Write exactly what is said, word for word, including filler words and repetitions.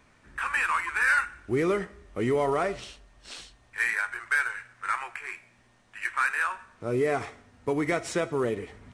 Come in, are you there? Wheeler, are you all right? Hey, I've been better, but I'm okay. Did you find Elle? Uh, yeah, but we got separated.